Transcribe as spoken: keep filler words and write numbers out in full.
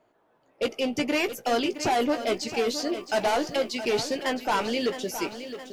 It integrates early childhood education, adult education and family literacy.